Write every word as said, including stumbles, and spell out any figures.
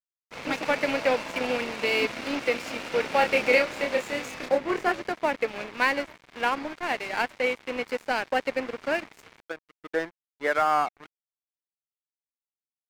Mai sunt foarte multe opțiuni de internship-uri, poate e greu să găsești. O bursă ajută foarte mult, mai ales la mâncare, asta este necesar. Poate pentru cărți? Pentru studenți era